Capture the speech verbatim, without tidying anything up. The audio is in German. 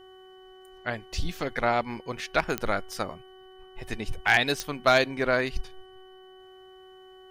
Ein tiefer Graben und Stacheldrahtzaun. Hätte nicht eines von beiden gereicht?